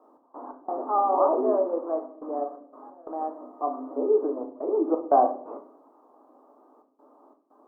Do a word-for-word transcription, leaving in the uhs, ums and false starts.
And oh, there it is right there. Yes. Man, amazing, amazing.